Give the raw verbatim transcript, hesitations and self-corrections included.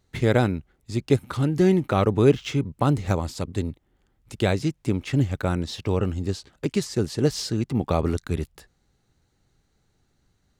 پھیران ز کینٛہہ خاندٲنی کارٕبٲرۍ چھ بنٛد ہیوان سپدٕنۍ تکیاز تم چھنہٕ ہیکان سٹورن ہٕنٛدس أکس سلسلس سۭتۍ مقابلہٕ کٔرتھ۔